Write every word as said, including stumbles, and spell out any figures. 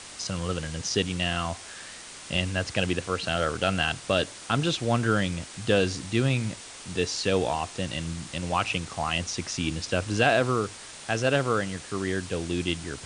So I'm living in a city now, and that's going to be the first time I've ever done that. But I'm just wondering, does doing this so often and, and watching clients succeed and stuff, does that ever, has that ever in your career diluted your